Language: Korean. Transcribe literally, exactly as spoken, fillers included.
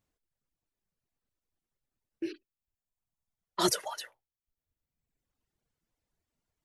맞아, 맞아.